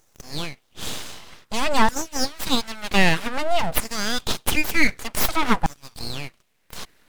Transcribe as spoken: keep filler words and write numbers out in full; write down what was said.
네, 연인님 사연입니다. 할머니, 제가 개천사 잡수를 하고 있는데요.